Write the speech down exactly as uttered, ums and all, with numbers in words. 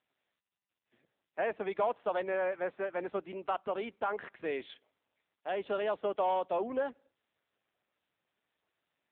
Hey, so wie geht es da, wenn du, wenn du so deinen Batterietank siehst? Hey, ist er eher so da, da unten?